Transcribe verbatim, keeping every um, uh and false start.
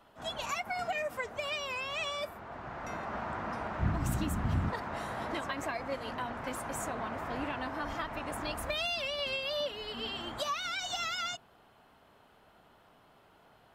everywhere for this! Oh, excuse me. No, I'm sorry, really. Um, this is so wonderful. You don't know how happy this makes me!